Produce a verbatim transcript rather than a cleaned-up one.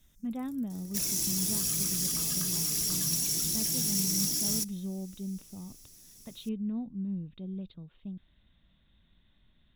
Madame Mel was sitting just as Isabel had left her, like a woman so absorbed in thought that she had not moved a little finger.